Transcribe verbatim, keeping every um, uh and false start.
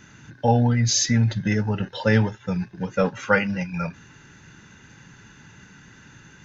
always seemed to be able to play with them without frightening them.